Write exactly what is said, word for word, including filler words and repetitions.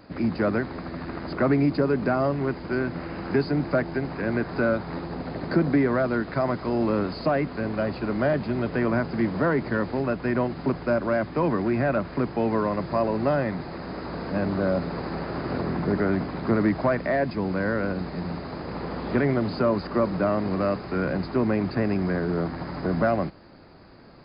each other, scrubbing each other down with uh, disinfectant, and it uh, could be a rather comical uh, sight, and I should imagine that they will have to be very careful that they don't flip that raft over. We had a flip over on Apollo nine, and uh, they're going to be quite agile there uh, in getting themselves scrubbed down without uh, and still maintaining their, uh, their balance.